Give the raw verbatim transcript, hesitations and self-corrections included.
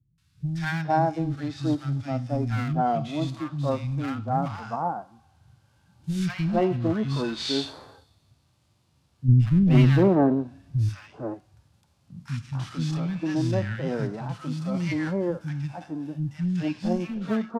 Tithing, decreasing temptation time. Once you start seeing God provide, faith increases, and then say, I can trust Him in this area, I can trust Him here, I can, and things increase.